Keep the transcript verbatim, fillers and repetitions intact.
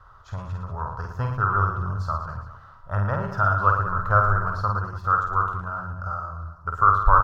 changing the world. They think they're really doing something. And many times, like in recovery, when somebody starts working on um, the first part